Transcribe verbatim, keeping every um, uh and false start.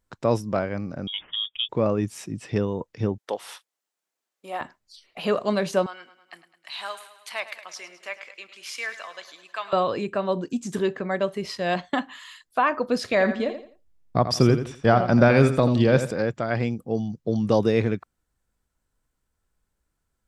tastbaar en, en ook wel iets, iets heel, heel tof. Ja, heel anders dan een, een health tech. Als in tech impliceert al dat je, je, kan, wel, je kan wel iets drukken, maar dat is uh, vaak op een schermpje. Absoluut, ja. En daar is het dan juist de uitdaging om, om dat eigenlijk